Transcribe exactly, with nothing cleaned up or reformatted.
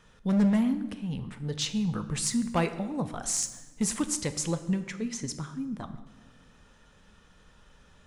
When the man came from the chamber pursued by all of us, his footsteps left no traces behind them.